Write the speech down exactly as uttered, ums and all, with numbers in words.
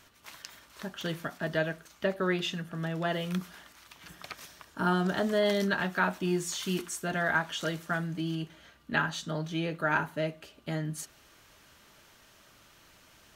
It's actually for a de decoration for my wedding. Um, and then I've got these sheets that are actually from the National Geographic, and